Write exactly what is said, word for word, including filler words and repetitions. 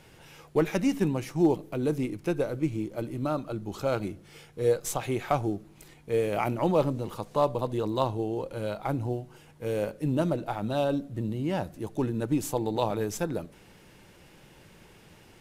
والحديث المشهور الذي ابتدأ به الإمام البخاري صحيحه عن عمر بن الخطاب رضي الله عنه: إنما الأعمال بالنيات. يقول النبي صلى الله عليه وسلم: